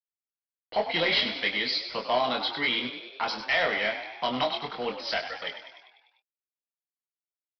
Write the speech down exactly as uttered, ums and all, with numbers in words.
Population figures for Barnard's Green as an area are not recorded separately.